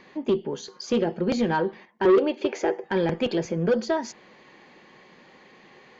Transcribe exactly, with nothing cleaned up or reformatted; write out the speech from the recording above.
tipus siga provisional el límit fixat en l'article cent dotze.